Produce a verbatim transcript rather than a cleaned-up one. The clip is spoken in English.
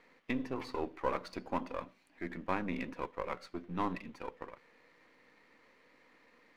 Intel sold products to Quanta, who combined the Intel products with non-Intel products.